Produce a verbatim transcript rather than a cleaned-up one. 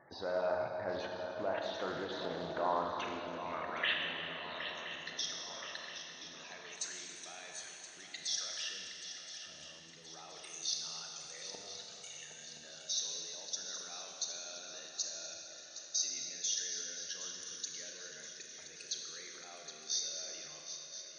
uh, has left Sturgis and gone to reconstruction. Highway three eighty-five reconstruction. Um, the route is not available, and uh, so the alternate route uh, that uh, City Administrator Jordan put together, and I think, I think it's a great route, is uh, you know